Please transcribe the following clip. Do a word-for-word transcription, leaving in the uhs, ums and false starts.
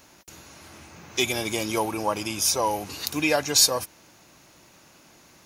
again and again, you wouldn't know what it is. So do the address of